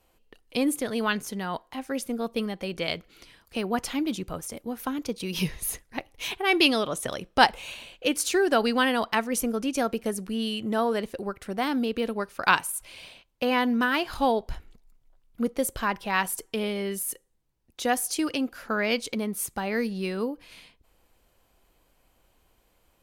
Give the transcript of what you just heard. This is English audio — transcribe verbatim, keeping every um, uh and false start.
instantly wants to know every single thing that they did. Okay, what time did you post it? What font did you use? Right? And I'm being a little silly, but it's true though. We want to know every single detail because we know that if it worked for them, maybe it'll work for us. And my hope with this podcast is just to encourage and inspire you